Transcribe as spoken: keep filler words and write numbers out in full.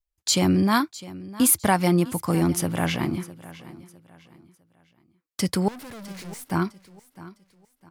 ciemna i sprawia niepokojące wrażenie. Tytułowy rodzaj